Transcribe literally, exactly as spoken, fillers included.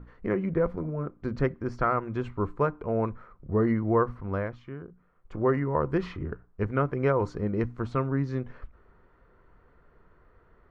you know, you definitely want to take this time and just reflect on where you were from last year to where you are this year, if nothing else. And if for some reason